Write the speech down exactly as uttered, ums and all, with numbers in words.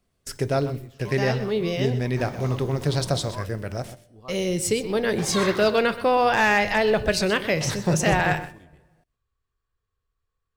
¿Qué tal, Cecilia? ¿Qué tal? Muy bien. Bienvenida. Bueno, tú conoces a esta asociación, ¿verdad? Eh, sí, bueno, y sobre todo conozco a, a los personajes. O sea...